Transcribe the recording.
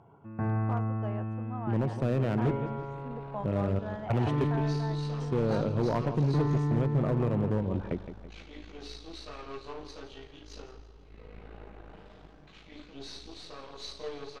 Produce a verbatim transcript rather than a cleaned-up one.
فازة ضيعتنا منصة يعني على النت. آه انا مش فاكر بس آه هو اعتقد نزل في السينمات من قبل رمضان ولا حاجة. Krwi Chrystusa rodząca dziewica, krwi Chrystusa ostoju